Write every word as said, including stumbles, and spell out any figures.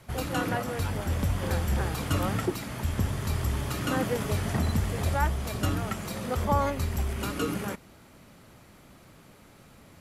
מה זה זה? זה פס, בנות. נכון.